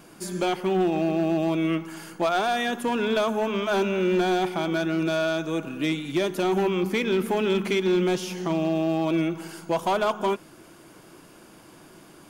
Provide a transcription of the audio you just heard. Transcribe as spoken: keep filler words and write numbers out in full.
يسبحون وآية لهم أنا حملنا ذريتهم في الفلك المشحون وخلقنا